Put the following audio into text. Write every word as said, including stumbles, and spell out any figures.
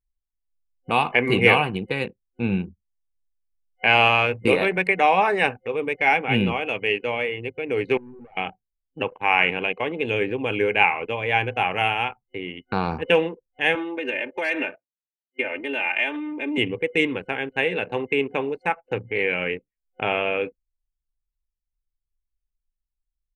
Đó, Em thì đó hiểu. là những cái ừm. À, Thì, đối với à mấy cái đó á nha, đối với mấy cái mà anh Ừm. nói là về do những cái nội dung mà độc hại hoặc là có những cái nội dung mà lừa đảo do A I nó tạo ra á, thì nói À. chung em bây giờ em quen rồi. Kiểu như là, em em nhìn một cái tin mà sao em thấy là thông tin không có xác thực thì rồi, ờ